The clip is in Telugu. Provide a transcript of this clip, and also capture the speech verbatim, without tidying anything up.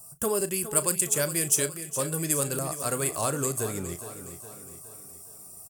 మొట్టమొదటి ప్రపంచ ఛాంపియన్షిప్ పంతొమ్మిది వందల అరవై ఆరులో జరిగింది.